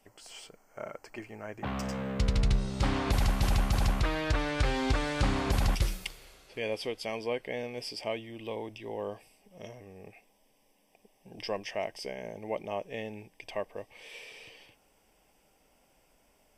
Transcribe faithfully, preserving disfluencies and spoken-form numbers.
uh, to give you an idea. So yeah, that's what it sounds like, and this is how you load your um, drum tracks and whatnot in Guitar Pro.